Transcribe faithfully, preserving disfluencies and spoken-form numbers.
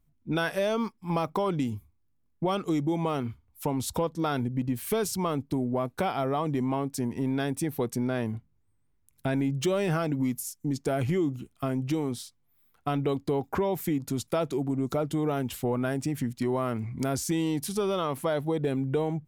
Na M. Macaulay, one Oyibo man from Scotland, be the first man to waka around the mountain in nineteen forty-nine, and he joined hand with Mister Hugh and Jones and Doctor Crawford to start Obodo Cattle Ranch for nineteen fifty-one. Na since two thousand five wey dem don